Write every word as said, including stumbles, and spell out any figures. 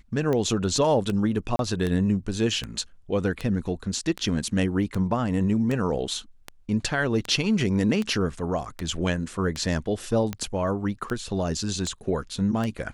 Minerals are dissolved and redeposited in new positions, while their chemical constituents may recombine in new minerals. Entirely changing the nature of the rock is when, for example, feldspar recrystallizes as quartz and mica.